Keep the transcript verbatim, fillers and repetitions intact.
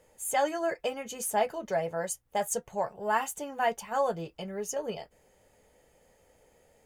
cellular energy cycle drivers that support lasting vitality and resilience.